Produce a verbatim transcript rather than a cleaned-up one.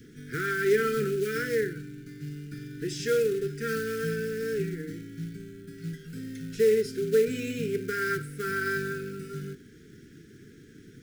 high on a wire, the shoulder tired, chased away by fire.